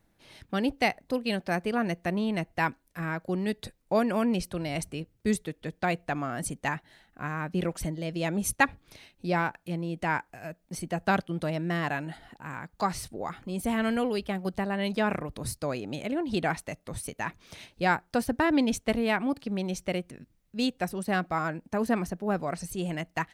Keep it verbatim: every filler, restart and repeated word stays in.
Mä oon itse tulkinut tätä tilannetta niin, että ää, kun nyt on onnistuneesti pystytty taittamaan sitä ää, viruksen leviämistä ja, ja niitä, ää, sitä tartuntojen määrän ää, kasvua, niin sehän on ollut ikään kuin tällainen jarrutustoimi, eli on hidastettu sitä. Ja tuossa pääministeri ja muutkin ministerit viittasi useampaan, tai useammassa puheenvuorossa siihen, että